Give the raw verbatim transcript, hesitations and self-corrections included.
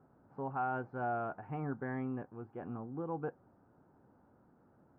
Also has uh, a hanger bearing that was getting a little bit